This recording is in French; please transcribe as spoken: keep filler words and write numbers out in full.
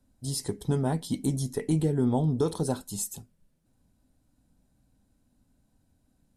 Disques Pneuma qui édite également d'autres artistes.